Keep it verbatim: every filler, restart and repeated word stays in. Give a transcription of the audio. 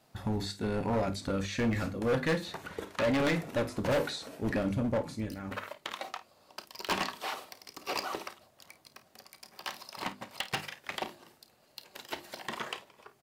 holster, all that stuff, showing you how to work it. But anyway, that's the box. We'll go into unboxing it now.